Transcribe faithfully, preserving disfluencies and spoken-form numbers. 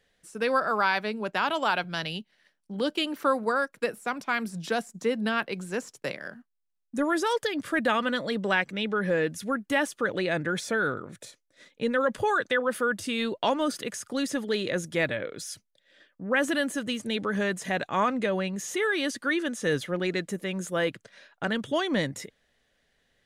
So they were arriving without a lot of money, looking for work that sometimes just did not exist there. The resulting predominantly Black neighborhoods were desperately underserved. In the report, they're referred to almost exclusively as ghettos. Residents of these neighborhoods had ongoing, serious grievances related to things like unemployment,